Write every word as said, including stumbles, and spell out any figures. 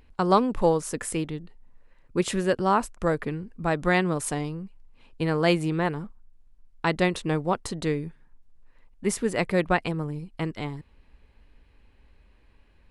A long pause succeeded, which was at last broken by Branwell saying, in a lazy manner, "I don't know what to do." This was echoed by Emily and Anne.